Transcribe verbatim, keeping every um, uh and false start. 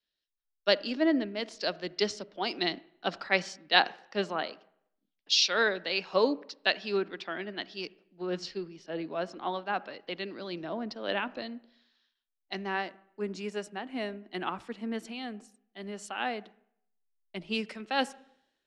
But even in the midst of the disappointment of Christ's death, because, like, sure, they hoped that he would return and that he was who he said he was and all of that, but they didn't really know until it happened. And that when Jesus met him and offered him his hands and his side, and he confessed,